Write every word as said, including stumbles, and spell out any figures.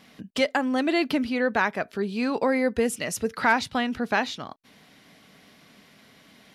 Get unlimited computer backup for you or your business with CrashPlan Professional.